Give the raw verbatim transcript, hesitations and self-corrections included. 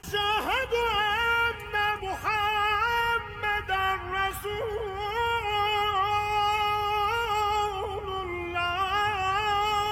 شاهد أن محمد رسول